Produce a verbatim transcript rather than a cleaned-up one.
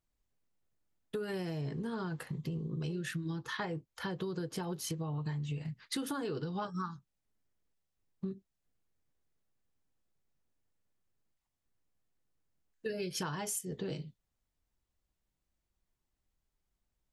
对，那肯定没有什么太太多的交集吧，我感觉，就算有的话，哈，嗯，对，小 S，对，